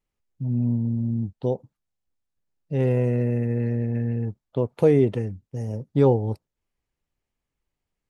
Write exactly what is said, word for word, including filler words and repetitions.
うーんと、えーっと、トイレで用を